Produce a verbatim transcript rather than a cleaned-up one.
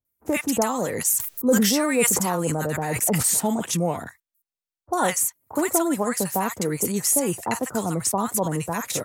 fifty dollars, luxurious Italian leather bags, and so much more. Plus, Quince only works with factories that use safe, ethical, and responsible manufacturing.